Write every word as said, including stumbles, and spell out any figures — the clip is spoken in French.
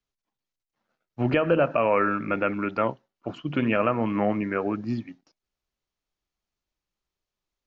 Vous gardez la parole, madame Le Dain, pour soutenir l'amendement numéro dix-huit.